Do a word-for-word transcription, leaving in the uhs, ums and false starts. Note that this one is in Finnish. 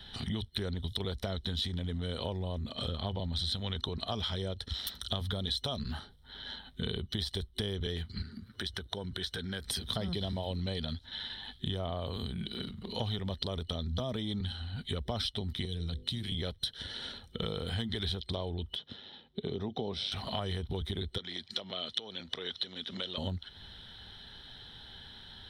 juttuja niin kuin tulee täyteen siinä, niin me ollaan avaamassa semmoinen kuin Al Hayat Afghanistan .tv, .com, .net, kaikki mm. nämä on meidän. Ja ohjelmat laitetaan Darin ja pashtun kielellä, kirjat, hengelliset laulut, rukousaiheet voi kirjoittaa. Eli tämä toinen projekti, mitä meillä on.